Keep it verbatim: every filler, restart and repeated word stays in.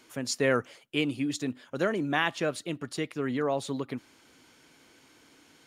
offense there in Houston. Are there any matchups in particular you're also looking